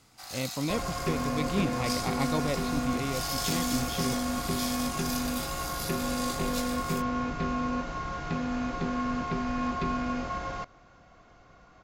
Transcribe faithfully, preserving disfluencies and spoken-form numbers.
And from that perspective, again, like I, I go back to the A F C Championship.